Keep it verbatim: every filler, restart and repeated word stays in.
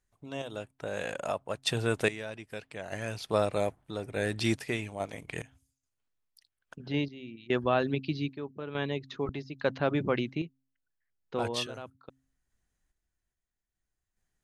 नहीं लगता है, आप अच्छे से तैयारी करके आए हैं इस बार, आप लग रहा है जीत के ही मानेंगे। जी जी, ये वाल्मीकि जी के ऊपर मैंने एक छोटी सी कथा भी पढ़ी थी, तो अच्छा। अगर आप